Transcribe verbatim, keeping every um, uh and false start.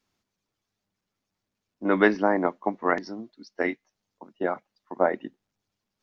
No baseline or comparison to state of the art is provided.